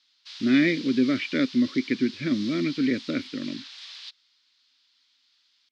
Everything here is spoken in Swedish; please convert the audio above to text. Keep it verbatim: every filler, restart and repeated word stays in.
Nej, och det värsta är att de har skickat ut hemvärnet och letat efter honom.